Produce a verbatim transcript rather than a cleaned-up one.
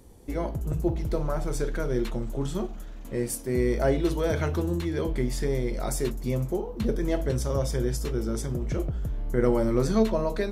Digo un poquito más acerca del concurso. Este, ahí los voy a dejar con un video que hice hace tiempo. Ya tenía pensado hacer esto desde hace mucho, pero bueno, los dejo con lo que